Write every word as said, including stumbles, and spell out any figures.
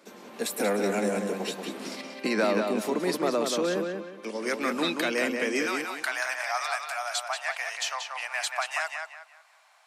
extraordinariamente positivo. Y dado el conformisme del P S O E, el gobierno nunca le ha impedido y nunca le ha denegado la entrada a España, que de hecho viene a España